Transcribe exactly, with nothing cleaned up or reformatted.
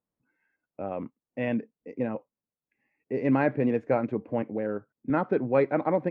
Um, and, you know, in my opinion, it's gotten to a point where not that white I don't I don't think